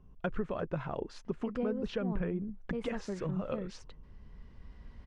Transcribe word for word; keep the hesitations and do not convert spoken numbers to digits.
I provide the house, the footmen, the, the champagne, the guests are hers. First.